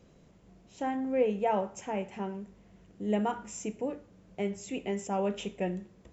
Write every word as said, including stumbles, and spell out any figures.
Shan Rui Yao Cai Tang Lemak Siput and sweet and Sour Chicken